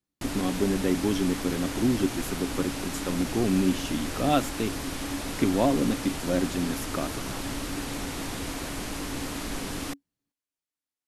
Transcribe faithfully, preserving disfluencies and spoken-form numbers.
Ну, аби, не дай Боже, не перенапружити себе перед представником нижчої касти, кивала на підтвердження сказаного.